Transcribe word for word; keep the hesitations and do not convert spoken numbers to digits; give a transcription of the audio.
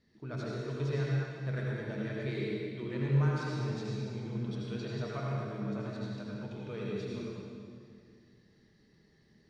Las series, lo que sea, te recomendaría que duren un máximo de cinco minutos, entonces en esa parte también vas a necesitar un poquito de edición.